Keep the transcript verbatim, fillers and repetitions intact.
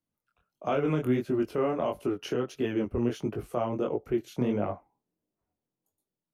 Ivan agreed to return after the church gave him permission to found the Oprichnina.